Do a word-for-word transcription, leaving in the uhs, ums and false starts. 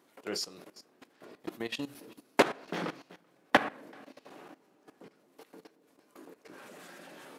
there is some information.